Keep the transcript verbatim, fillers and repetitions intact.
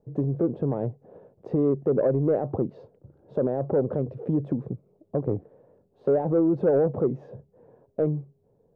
PlayStation fem til mig til den ordinære pris, som er på omkring de fire tusind. Okay. Så jeg har været ude til overpris. Ikke?